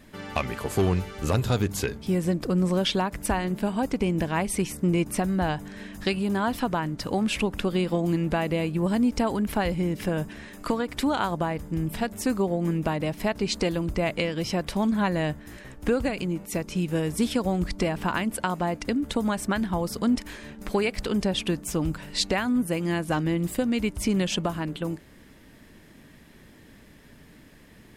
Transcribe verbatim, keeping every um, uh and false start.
Am Mikrofon Sandra Witze. Hier sind unsere Schlagzeilen für heute, den dreißigsten Dezember. Regionalverband, Umstrukturierungen bei der Johanniter-Unfallhilfe, Korrekturarbeiten, Verzögerungen bei der Fertigstellung der Elricher Turnhalle, Bürgerinitiative, Sicherung der Vereinsarbeit im Thomas-Mann-Haus und Projektunterstützung, Sternsänger sammeln für medizinische Behandlung.